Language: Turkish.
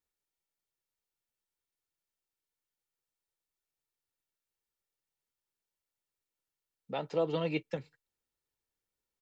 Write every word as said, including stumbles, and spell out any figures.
Ben Trabzon'a gittim.